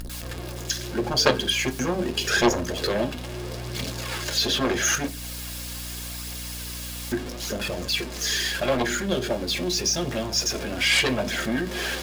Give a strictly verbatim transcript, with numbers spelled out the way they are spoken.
Le concept suivant, et qui est très important, ce sont les flux d'informations. Alors les flux d'informations, c'est simple, hein, ça s'appelle un schéma de flux.